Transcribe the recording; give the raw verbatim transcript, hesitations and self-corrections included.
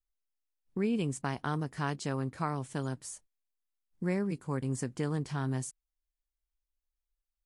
Readings by Amma Kadjo and Carl Phillips. Rare recordings of Dylan Thomas.